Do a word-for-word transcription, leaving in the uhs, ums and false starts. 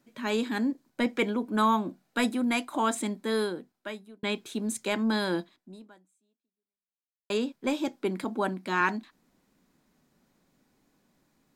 ไทยหันไปเป็นลูกน้องไปอยู่ใน call center ไปอยู่ในทีม scammer มีบัญชีที่และเฮ็ดเป็นขบวนการ